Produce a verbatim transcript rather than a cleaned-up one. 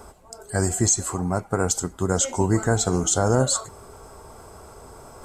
Edifici format per estructures cúbiques adossades que presenten planta baixa i pis.